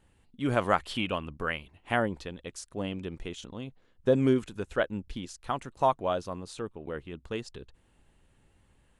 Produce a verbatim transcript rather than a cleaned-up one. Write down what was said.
"You have Rakheed on the brain," Harrington exclaimed impatiently, then moved the threatened piece counterclockwise on the circle where he had placed it.